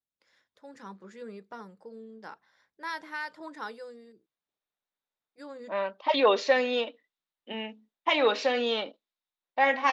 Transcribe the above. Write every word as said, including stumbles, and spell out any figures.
通常不是用于办公的，那它通常用于用于嗯，它有声音，嗯，它有声音，但是它